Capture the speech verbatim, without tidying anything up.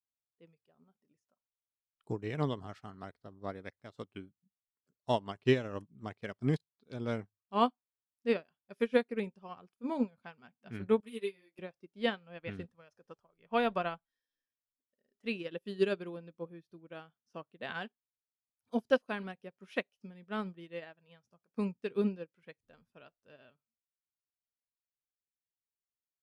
det är mycket annat i listan. Går du igenom de här stjärnmärkta varje vecka så att du avmarkerar och markerar på nytt? Eller? Ja, det gör jag. Jag försöker att inte ha allt för många stjärnmärkta. Mm. För då blir det ju grötigt igen och jag vet mm. inte vad jag ska ta tag i. Har jag bara tre eller fyra beroende på hur stora saker det är. Oftast stjärnmärker jag projekt, men ibland blir det även enstaka punkter under projekten för att eh,